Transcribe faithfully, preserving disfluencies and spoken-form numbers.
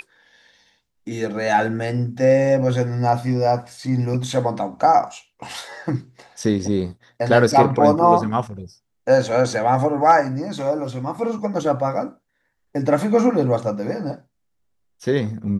Y realmente, pues en una ciudad sin luz se monta un caos. Sí, sí. En Claro, el es que campo ponen todos los no. semáforos. Eso es, semáforos va y ni eso, ¿eh? Los semáforos cuando se apagan, el tráfico suele ir bastante bien, ¿eh? Sí,